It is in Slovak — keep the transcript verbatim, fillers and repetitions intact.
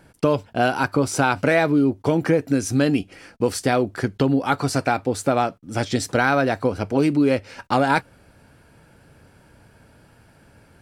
To, ako sa prejavujú konkrétne zmeny vo vzťahu k tomu, ako sa tá postava začne správať, ako sa pohybuje, ale ak